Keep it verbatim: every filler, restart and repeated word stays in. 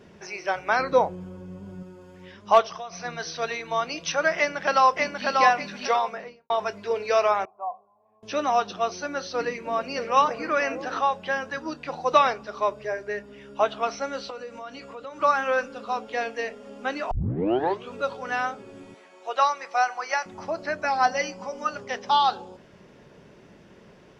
عزیزان مردم، حاج قاسم سلیمانی چرا انقلاب انقلابی تو جامعه ما و دنیا را انداخت؟ چون حاج قاسم سلیمانی راهی رو انتخاب کرده بود که خدا انتخاب کرده. حاج قاسم سلیمانی کدوم راه رو انتخاب کرده؟ من این بخونم. خدا میفرماید کتب علیکم القتال،